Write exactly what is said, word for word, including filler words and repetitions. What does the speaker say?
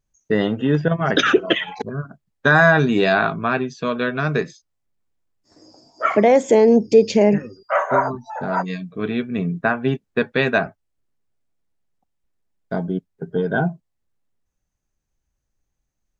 Thank you so much. Dalia Marisol Hernandez. Present, teacher. Dalia, good evening. David Tepeda. David Tepeda.